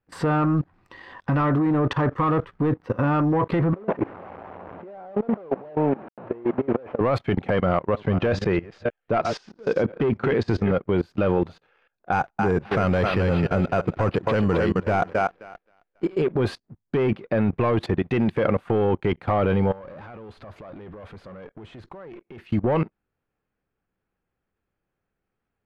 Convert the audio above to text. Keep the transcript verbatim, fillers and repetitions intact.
um, an Arduino type product with uh, more capability. Yeah, I remember when the new version of Raspbian came out, Raspbian Jessie, that's a big criticism that was leveled at the foundation and, and at the project generally, that, that it was big and bloated. It didn't fit on a four gig card anymore. It had all stuff like LibreOffice on it, which is great if you want